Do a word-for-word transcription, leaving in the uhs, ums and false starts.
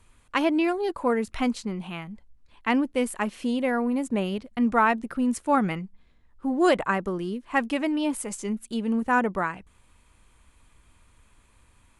I had nearly a quarter's pension in hand, and with this I feed Arowhena's maid and bribe the Queen's foreman, who would, I believe, have given me assistance even without a bribe.